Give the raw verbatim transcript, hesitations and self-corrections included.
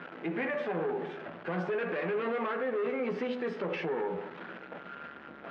Ich bin nicht verrückt. Kannst deine Beine noch normal bewegen? Ich sehe das doch schon.